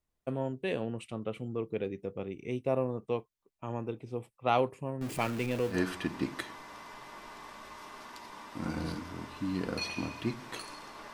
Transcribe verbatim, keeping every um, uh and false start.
অ্যামাউন্টে অনুষ্ঠানটা সুন্দর করে দিতে পারি। এই কারণে তো আমাদের কিছু ক্রাউড ফান্ডিং এরও Hälfte dick. Also hier erstmal dick.